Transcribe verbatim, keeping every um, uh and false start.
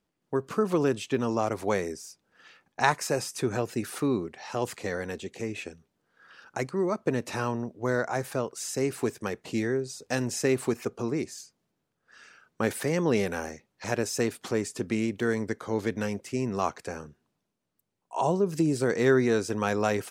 We're privileged in a lot of ways. Access to healthy food, healthcare, and education. I grew up in a town where I felt safe with my peers and safe with the police. My family and I had a safe place to be during the COVID nineteen lockdown. All of these are areas in my life